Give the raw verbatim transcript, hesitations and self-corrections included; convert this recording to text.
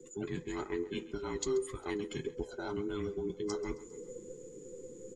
Wurde er ein Wegbereiter für einige epochale Neuerungen im Mappen.